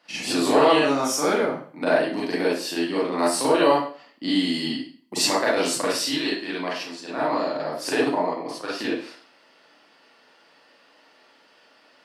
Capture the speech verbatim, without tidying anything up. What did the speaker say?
в сезоне. Йордан Асорио? Да, и будет играть Йордан Асорио. И у Симака даже спросили перед матчем с Динамо, в среду, по-моему, спросили,